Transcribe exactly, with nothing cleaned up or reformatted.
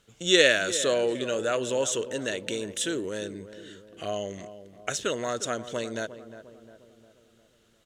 Yeah, so you know that was also in that game too, and um, I spent a lot of time playing that